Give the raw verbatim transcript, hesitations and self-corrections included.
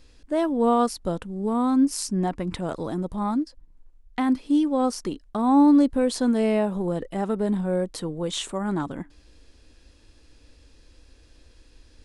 There was but one snapping turtle in the pond, and he was the only person there who had ever been heard to wish for another.